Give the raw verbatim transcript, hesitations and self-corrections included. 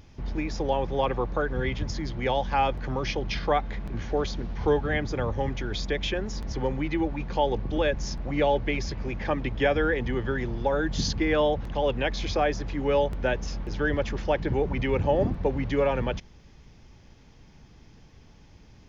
Police, along with a lot of our partner agencies, we all have commercial truck enforcement programs in our home jurisdictions. So when we do what we call a blitz, we all basically come together and do a very large scale, call it an exercise, if you will, that is very much reflective of what we do at home, but we do it on a much